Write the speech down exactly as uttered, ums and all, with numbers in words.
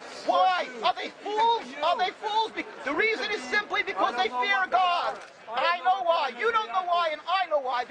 Why? Are they fools? Are they fools? The reason is simply because they fear God. I know why. You don't know why, and I know why.